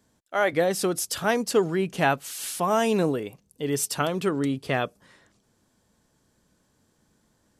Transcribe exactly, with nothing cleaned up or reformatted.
Alright guys, so it's time to recap. Finally, it is time to recap